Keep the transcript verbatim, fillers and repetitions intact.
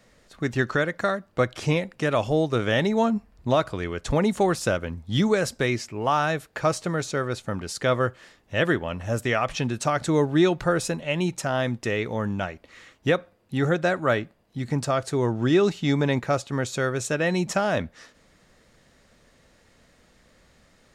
It's with your credit card, but can't get a hold of anyone? Luckily, with twenty-four seven U S-based live customer service from Discover, everyone has the option to talk to a real person anytime, day or night. Yep, you heard that right. You can talk to a real human in customer service at any time.